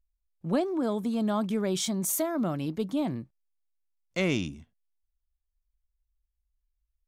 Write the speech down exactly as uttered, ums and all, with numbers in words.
When will the inauguration ceremony begin? A.